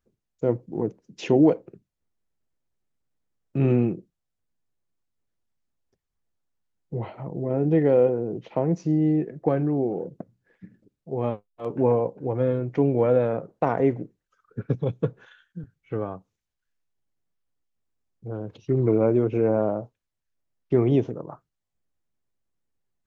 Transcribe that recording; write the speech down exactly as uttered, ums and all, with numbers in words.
那我求稳。嗯，我我这个长期关注我我我们中国的大 A 股，是吧？嗯，心得就是挺有意思的吧。